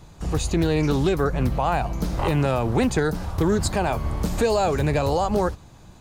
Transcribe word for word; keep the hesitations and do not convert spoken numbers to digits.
for stimulating the liver and bile. In the winter, the roots kind of fill out and they got a lot more